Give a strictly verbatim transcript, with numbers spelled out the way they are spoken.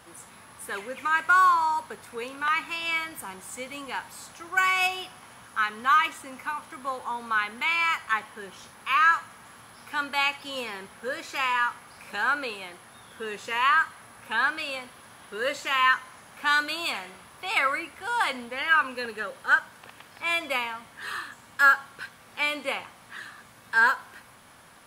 So with my ball between my hands, I'm sitting up straight. I'm nice and comfortable on my mat. I push out, come back in, push out, come in, push out, come in, push out, come in. Very good. And now I'm going to go up and down, up and down, up